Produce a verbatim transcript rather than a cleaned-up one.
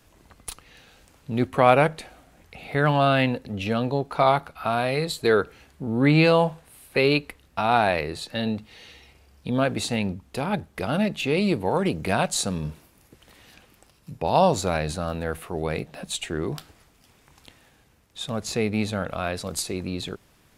New product, Hairline Jungle Cock eyes. They're real fake eyes. And you might be saying, doggone it, Jay, you've already got some balls eyes on there for weight. That's true. So let's say these aren't eyes. Let's say these are